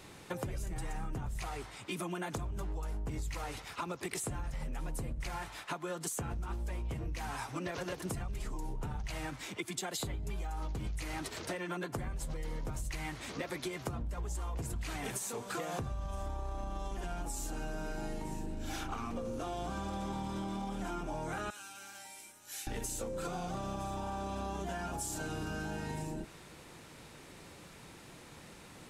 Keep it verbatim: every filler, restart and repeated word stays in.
I'm face down, I fight, even when I don't know what is right. I'ma pick a side, and I'ma take pride. I will decide my fate and die. Will never let them tell me who I am. If you try to shake me, I'll be damned. Planet on the ground is where I stand. Never give up, that was always the plan. It's so cold yeah. outside, I'm alone, I'm alright. It's so cold outside.